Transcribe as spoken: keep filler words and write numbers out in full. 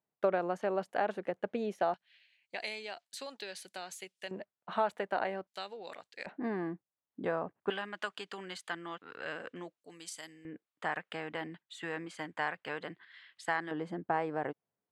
todella sellaista ärsykettä piisaa. Ja Eija, sun työssä taas sitten haasteita aiheuttaa vuorotyö. Mm, joo, kyllähän mä toki tunnistan nuo, ö, nukkumisen tärkeyden, syömisen tärkeyden, säännöllisen päivärytmin